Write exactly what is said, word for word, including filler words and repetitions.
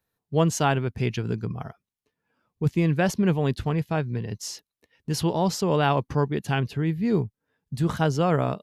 one side of a page of the Gemara. With the investment of only twenty-five minutes, this will also allow appropriate time to review, do chazara,